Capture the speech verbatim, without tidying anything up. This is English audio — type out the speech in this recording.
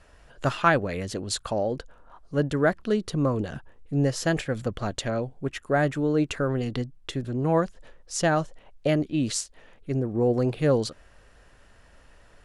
The highway, as it was called, led directly to Mona, in the center of the plateau, which gradually terminated to the north, south, and east in the rolling hills.